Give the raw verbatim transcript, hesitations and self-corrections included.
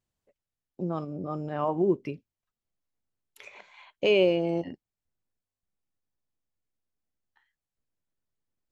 non, non ne ho avuti. E